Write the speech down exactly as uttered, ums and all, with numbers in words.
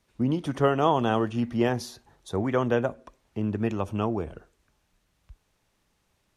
We need to turn on our G P S so we don't end up in the middle of nowhere.